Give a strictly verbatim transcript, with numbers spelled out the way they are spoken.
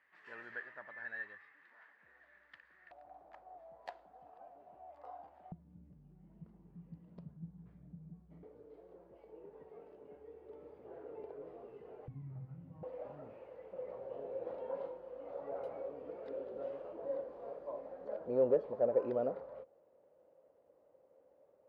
Ya lebih baik kita patahin aja guys. Bingung guys, makannya kayak gimana?